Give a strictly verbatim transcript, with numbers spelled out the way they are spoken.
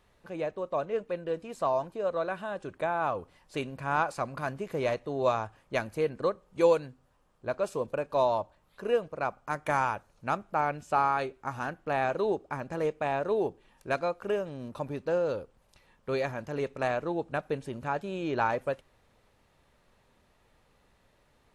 ขยายตัวต่อเนื่องเป็นเดือนที่สองที่ร้อยละ ห้าจุดเก้า สินค้าสำคัญที่ขยายตัวอย่างเช่นรถยนต์แล้วก็ส่วนประกอบเครื่องปรับอากาศน้ำตาลทรายอาหารแปรรูปอาหารทะเลแปรรูปแล้วก็เครื่องคอมพิวเตอร์โดยอาหารทะเลแปรรูปนับเป็นสินค้าที่หลายประเทศ